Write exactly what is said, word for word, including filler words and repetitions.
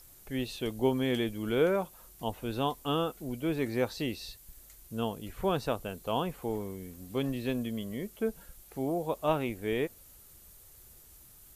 puisse gommer les douleurs en faisant un ou deux exercices. Non, il faut un certain temps, il faut une bonne dizaine de minutes pour arriver